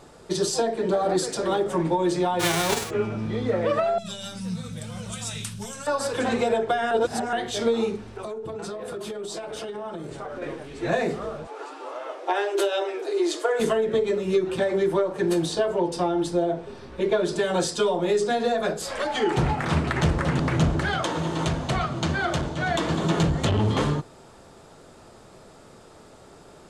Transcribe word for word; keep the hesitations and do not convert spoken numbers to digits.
He's a second artist tonight from Boise, Idaho. Where else could you get a band that actually opens up for Joe Satriani? Hey. And um, he's very, very big in the U K. We've welcomed him several times there. He goes down a storm. Here's Ned Evans. Thank you.